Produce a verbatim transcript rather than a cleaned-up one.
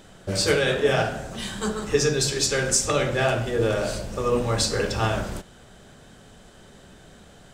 Sort of, yeah. His industry started slowing down. He had a, a little more spare time.